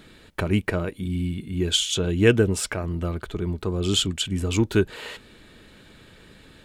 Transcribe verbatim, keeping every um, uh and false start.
Carricka i jeszcze jeden skandal, który mu towarzyszył, czyli zarzuty